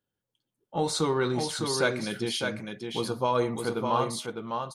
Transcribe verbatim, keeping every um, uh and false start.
Also released also for second edition, second edition was a volume was for the monster for the monster.